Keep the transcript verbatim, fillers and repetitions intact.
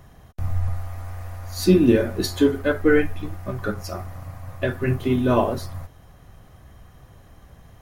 Celia stood apparently unconcerned, apparently lost.